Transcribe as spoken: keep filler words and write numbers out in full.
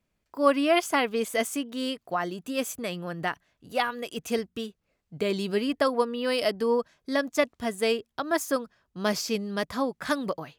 Courier service ꯑꯁꯤꯒꯤ quality ꯑꯁꯤꯅ ꯑꯩꯉꯣꯟꯗ ꯌꯥꯝꯅ ꯏꯊꯤꯜ ꯄꯤ꯫ ꯗꯦꯂꯤꯚꯔꯤ ꯇꯧꯕ ꯃꯤꯑꯣꯏ ꯑꯗꯨ ꯂꯝꯆꯠ ꯐꯖꯩ ꯑꯃꯁꯨꯡ ꯃꯁꯤꯟ ꯃꯊꯧ ꯈꯪꯕ ꯑꯣꯏ꯫